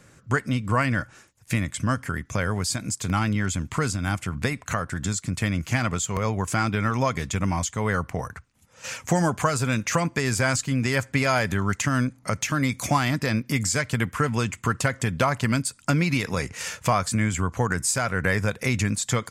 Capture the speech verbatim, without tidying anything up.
Brittany Griner, the Phoenix Mercury player, was sentenced to nine years in prison after vape cartridges containing cannabis oil were found in her luggage at a Moscow airport. Former President Trump is asking the F B I to return attorney-client and executive privilege-protected documents immediately. Fox News reported Saturday that agents took